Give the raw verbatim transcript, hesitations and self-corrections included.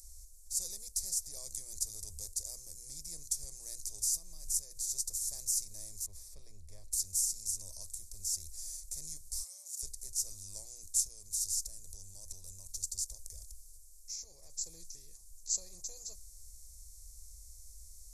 So let me test the argument a little bit. Um, medium-term rental, some might say it's just a fancy name for filling gaps in seasonal occupancy. Can you prove that it's a long-term sustainable model and not just a stopgap? Sure, absolutely. So in terms of